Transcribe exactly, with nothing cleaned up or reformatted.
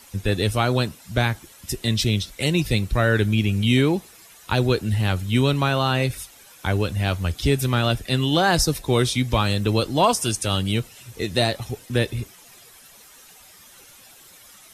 that if I went back to, and changed anything prior to meeting you, I wouldn't have you in my life. I wouldn't have my kids in my life, unless, of course, you buy into what Lost is telling you, that that